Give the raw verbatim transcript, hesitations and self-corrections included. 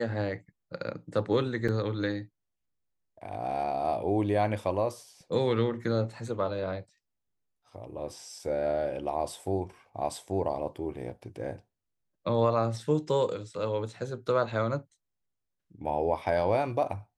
أي حاجة. آه، طب قول لي كده، قول لي إيه. اقول يعني خلاص. قول قول كده، هتحسب عليا عادي. خلاص، آه، العصفور عصفور على طول هي بتتقال. هو العصفور طائر، صح؟ هو بتحسب تبع الحيوانات؟ ما هو حيوان بقى.